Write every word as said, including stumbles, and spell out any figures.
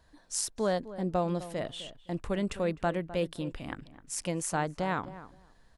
Split and bone the fish and put into a buttered baking pan, skin side down.